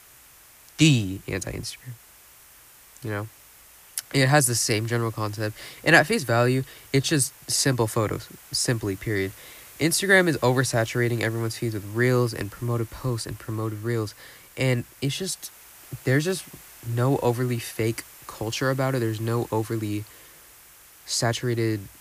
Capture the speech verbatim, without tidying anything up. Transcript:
the anti-Instagram. You know? It has the same general concept. And at face value, it's just simple photos. Simply, period. Instagram is oversaturating everyone's feeds with reels and promoted posts and promoted reels. And it's just, there's just no overly fake culture about it. There's no overly saturated